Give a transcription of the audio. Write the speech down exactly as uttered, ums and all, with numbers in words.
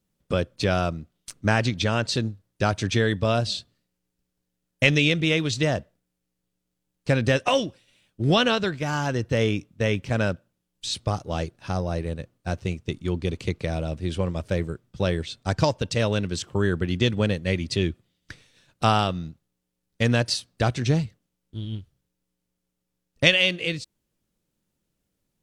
But um, Magic Johnson, Doctor Jerry Buss, and the N B A was dead. Kind of dead. Oh, one other guy that they they kind of spotlight, highlight in it, I think that you'll get a kick out of. He's one of my favorite players. I caught the tail end of his career, but he did win it in eighty-two. Um, and that's Doctor J. Mm-hmm. And, and it's